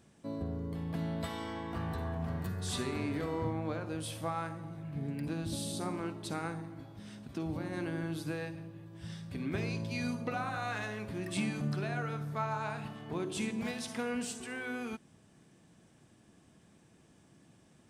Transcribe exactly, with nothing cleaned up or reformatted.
Say your weather's fine in the summertime, but the winter's there can make you blind. Could you clarify what you'd misconstrue?